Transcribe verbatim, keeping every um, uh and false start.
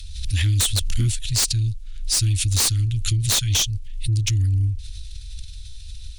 The house was perfectly still, save for the sound of conversation in the drawing room.